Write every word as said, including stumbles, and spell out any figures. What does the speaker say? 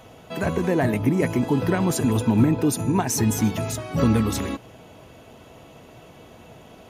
Trata de la alegría que encontramos en los momentos más sencillos, donde los